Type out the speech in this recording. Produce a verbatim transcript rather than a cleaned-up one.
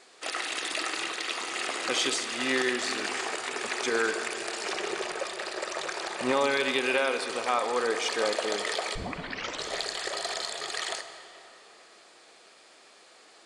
That's just years of, of dirt. And the only way to get it out is with a hot water extractor.